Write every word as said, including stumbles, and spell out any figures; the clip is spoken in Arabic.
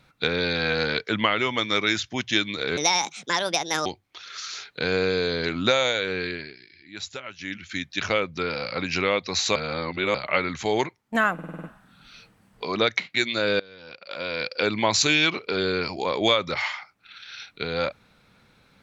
آه المعلومة أن الرئيس بوتين لا معروف بأنه آه لا يستعجل في اتخاذ الإجراءات الصارمة على الفور. نعم. ولكن آه المصير آه واضح. آه